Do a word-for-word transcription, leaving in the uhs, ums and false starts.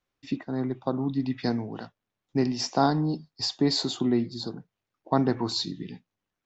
Nidifica nelle paludi di pianura, negli stagni e spesso sulle isole, quando è possibile.